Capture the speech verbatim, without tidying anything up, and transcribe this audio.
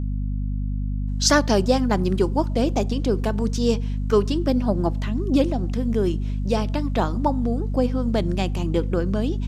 Sau thời gian làm nhiệm vụ quốc tế tại chiến trường Campuchia, cựu chiến binh Hồ Ngọc Thắng với lòng thương người và trăn trở mong muốn quê hương mình ngày càng được đổi mới,